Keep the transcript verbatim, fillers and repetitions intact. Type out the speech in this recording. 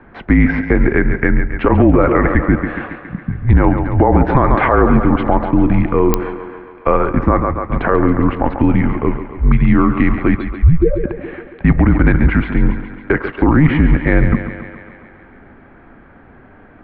space and, and, and juggle that. And I think that, you know, while it's not entirely the responsibility of, uh, it's not entirely the responsibility of, of Meteor gameplay, it would have been an interesting exploration. And